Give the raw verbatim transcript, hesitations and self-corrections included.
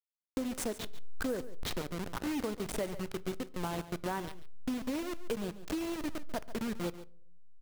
such good children, I'm going to send you to visit my granny. He lives in a dear little hut in the woods.